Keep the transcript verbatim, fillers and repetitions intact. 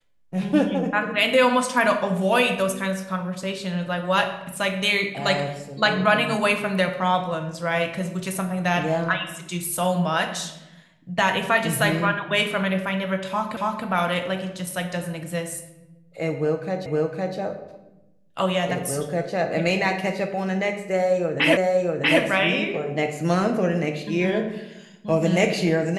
Exactly. And they almost try to avoid those kinds of conversations. It's like what? It's like they're like like running Absolutely. away from their problems, right? Because which is something that I Yeah. used to do so much that if I just like run Mm-hmm. away from it, if I never talk talk about it, like it just like doesn't exist. It will catch up. Oh yeah, It will that's catch up. It may not catch up on the next day or the next week or the next right? month or the next year Mm-hmm. or the Mm-hmm. next year or the